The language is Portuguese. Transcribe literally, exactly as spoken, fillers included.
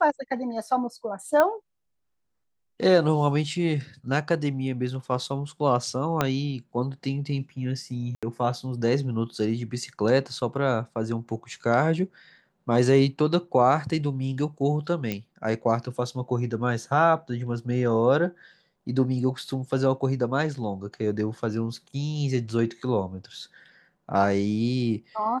faz na academia? Só musculação? É, normalmente na academia mesmo eu faço só musculação, aí quando tem um tempinho assim, eu faço uns dez minutos ali de bicicleta só pra fazer um pouco de cardio, mas aí toda quarta e domingo eu corro também. Aí quarta eu faço uma corrida mais rápida, de umas meia hora, e domingo eu costumo fazer uma corrida mais longa, que aí eu devo fazer uns quinze a dezoito quilômetros. Aí